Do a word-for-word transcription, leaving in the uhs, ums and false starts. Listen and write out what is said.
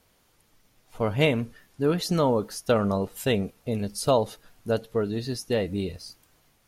For him, there is no external thing in itself that produces the ideas.